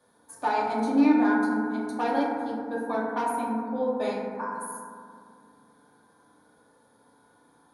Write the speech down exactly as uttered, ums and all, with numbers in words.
by Engineer Mountain and Twilight Peak before crossing Coal Bank Pass.